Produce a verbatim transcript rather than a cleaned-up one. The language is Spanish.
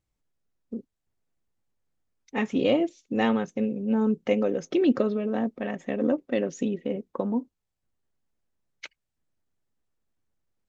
Así es, nada más que no tengo los químicos, ¿verdad? Para hacerlo, pero sí sé cómo.